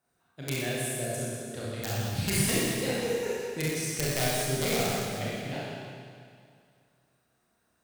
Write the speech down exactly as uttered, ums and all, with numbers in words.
I mean, that's that's a totally valid reason. It's because that's who they are, right? Yeah.